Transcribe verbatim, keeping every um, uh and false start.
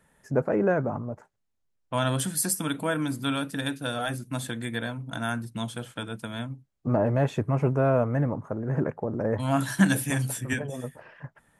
بس ده في اي لعبة عامة. هو انا بشوف السيستم ريكويرمنتس دلوقتي لقيتها عايز اتناشر جيجا رام، انا عندي اتناشر فده تمام. ما- ماشي اتناشر ده مينيمم، خلي بالك ولا ايه؟ ما انا فهمت كده. مينيمم.